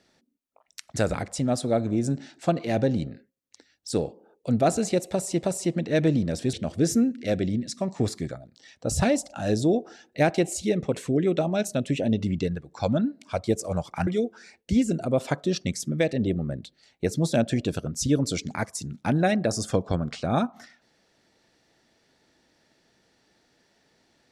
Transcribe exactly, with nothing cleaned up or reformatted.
Zersagziehen war es sogar gewesen von Air Berlin. So, und was ist jetzt passiert, passiert mit Air Berlin? Das wirst du noch wissen, Air Berlin ist Konkurs gegangen. Das heißt also, er hat jetzt hier im Portfolio damals natürlich eine Dividende bekommen, hat jetzt auch noch Anleihen, die sind aber faktisch nichts mehr wert in dem Moment. Jetzt muss er natürlich differenzieren zwischen Aktien und Anleihen, das ist vollkommen klar.